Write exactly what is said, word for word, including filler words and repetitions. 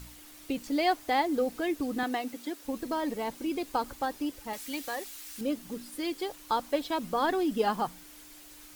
पिछले हफ्तै local tournament च फुटबाल रैफरी दे पक्खपाती फैसलें पर में गुस्से च आपे शा बाह्‌र होई गेआ हा।